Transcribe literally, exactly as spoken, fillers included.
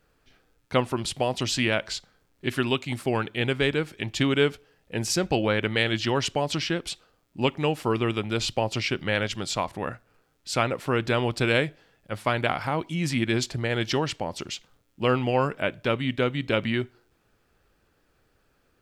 come from Sponsor C X. If you're looking for an innovative, intuitive, and simple way to manage your sponsorships, look no further than this sponsorship management software. Sign up for a demo today and find out how easy it is to manage your sponsors. Learn more at w w w